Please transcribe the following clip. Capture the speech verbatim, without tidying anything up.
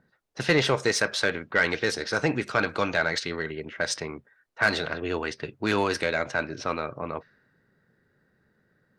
to finish off this episode of Growing a Business, I think we've kind of gone down actually a really interesting tangent, as we always do. We always go down tangents on our on our